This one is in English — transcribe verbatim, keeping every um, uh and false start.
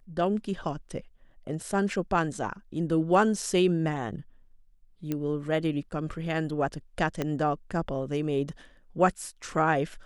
Don Quixote and Sancho Panza in the one same man, you will readily comprehend what a cat and dog couple they made, what strife,